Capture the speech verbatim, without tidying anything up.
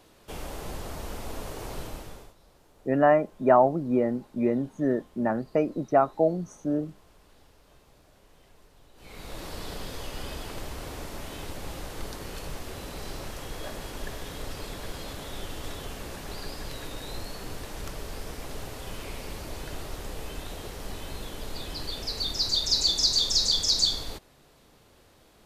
原来谣言源自南非一家公司。